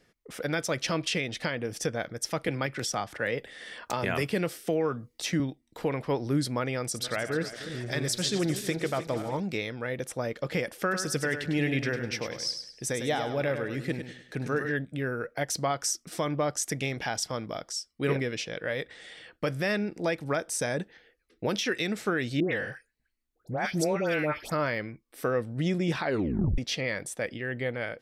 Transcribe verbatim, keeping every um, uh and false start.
and that's like chump change kind of to them. It's fucking Microsoft, right? Um, yeah. They can afford to quote unquote lose money on subscribers. Mm-hmm. And especially when you think about the long game, right? It's like, okay, at first it's a very community driven choice to say, yeah, whatever, you can convert your, your Xbox fun bucks to Game Pass fun bucks. We don't give a shit, right? But then, like Rhett said, once you're in for a year, that's more than enough time for a really high chance that you're gonna